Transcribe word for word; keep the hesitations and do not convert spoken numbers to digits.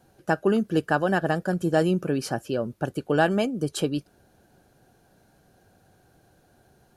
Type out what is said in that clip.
L'espectacle implicava una gran cantidad d'improvisació, particularment de ceviche.